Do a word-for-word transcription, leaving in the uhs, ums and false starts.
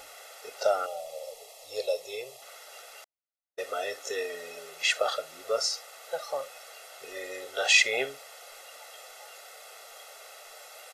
את הילדים, למעט משפחת ביבס. נכון. נשים,